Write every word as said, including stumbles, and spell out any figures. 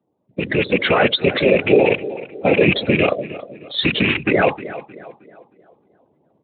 because the tribes that cared for eventually not seeking the help.